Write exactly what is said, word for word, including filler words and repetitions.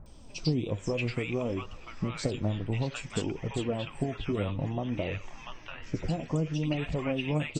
Tree off Rutherford Road, near Stoke Mandeville Hospital at around four p m on Monday. The cat gradually made her way right to